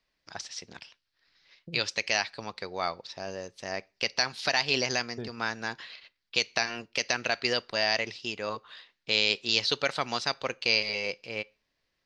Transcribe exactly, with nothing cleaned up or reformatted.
asesinarla. Y vos te quedas como que wow, o sea, de- o sea, qué tan frágil es la mente Sí. humana, qué tan, qué tan rápido puede dar el giro. Eh, y es súper famosa porque eh,